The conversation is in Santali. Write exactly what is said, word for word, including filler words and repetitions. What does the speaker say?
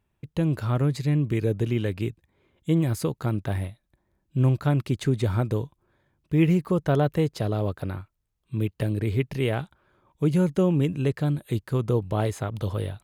ᱢᱤᱫᱴᱟᱝ ᱜᱷᱟᱨᱚᱸᱡᱽ ᱨᱮᱱ ᱵᱤᱨᱟᱹᱫᱟᱹᱞᱤ ᱞᱟᱹᱜᱤᱫ ᱤᱧ ᱟᱥᱚᱜ ᱠᱟᱱ ᱛᱟᱦᱮᱸ ᱱᱚᱝᱠᱟᱱ ᱠᱤᱪᱷᱩ ᱡᱟᱦᱟᱸᱫᱚ ᱯᱤᱲᱦᱤ ᱠᱚ ᱛᱟᱞᱟᱛᱮ ᱪᱟᱞᱟᱣ ᱟᱠᱟᱱᱟ ᱾ ᱢᱤᱫᱴᱟᱝ ᱨᱤᱦᱤᱴ ᱨᱮᱭᱟᱜ ᱩᱭᱦᱟᱹᱨ ᱫᱚ ᱢᱤᱫ ᱞᱮᱠᱟᱱ ᱟᱹᱭᱠᱟᱹᱣ ᱫᱚ ᱵᱟᱭ ᱥᱟᱵ ᱫᱚᱦᱚᱭᱟ ᱾